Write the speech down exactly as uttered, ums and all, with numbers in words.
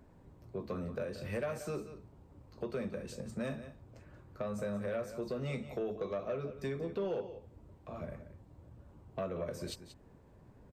ことに対して減らすことに対してですね、感染を減らすことに効果があるっていうことを、はい、アドバイスして